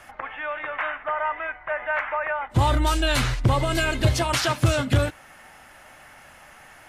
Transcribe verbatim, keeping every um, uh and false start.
Uçuyor yıldızlara müptezel bayan. Harmanım, baba nerede çarşafım? Gö